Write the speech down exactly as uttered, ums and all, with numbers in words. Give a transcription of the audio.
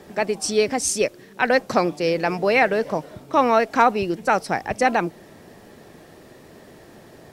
家己饲的较熟，啊，落去控一下，蓝莓啊落去控，控好口味又走出来，啊，才蓝。